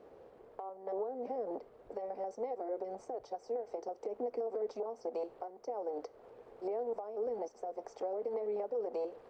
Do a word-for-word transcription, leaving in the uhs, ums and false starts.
On the one hand, there has never been such a surfeit of technical virtuosity and talent. Young violinists of extraordinary ability,